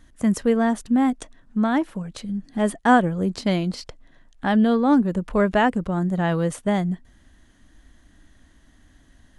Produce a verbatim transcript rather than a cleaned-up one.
Since we last met, my fortune has utterly changed. I'm no longer the poor vagabond that I was then.